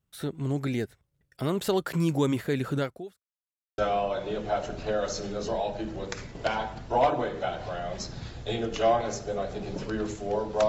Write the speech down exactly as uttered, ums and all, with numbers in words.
много лет. Она написала книгу о Михаиле Ходорковском. And Neil Patrick Harris, I mean, those are all people with back, Broadway backgrounds. And, you know, John has been, I think, in three or four Broadway